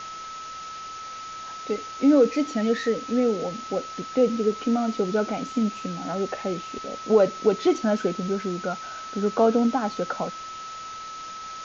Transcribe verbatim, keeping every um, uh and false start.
对，因为我之前就是因为我我对这个乒乓球比较感兴趣嘛，然后就开始学。我我之前的水平就是一个，比如说高中、大学考